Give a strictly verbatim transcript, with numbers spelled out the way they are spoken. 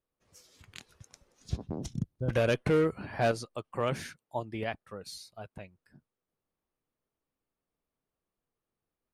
The director has a crush on the actress, I think.